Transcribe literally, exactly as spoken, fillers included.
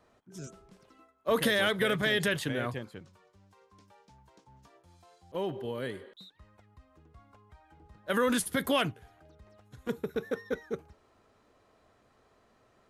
Just... Okay, okay, I'm gonna pay attention, pay attention now. Attention. Oh boy. Everyone just pick one!